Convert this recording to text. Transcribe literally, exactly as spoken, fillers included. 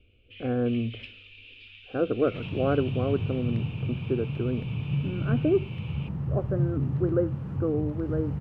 And how does it work? Like, why do why would someone consider doing it? Mm, I think often we leave school, we leave